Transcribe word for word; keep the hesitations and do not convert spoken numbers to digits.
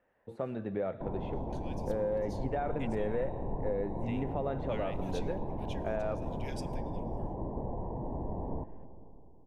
olsam dedi bir arkadaşım. Ee, giderdim bir eve, e, zilini falan çalardım dedi. Ee,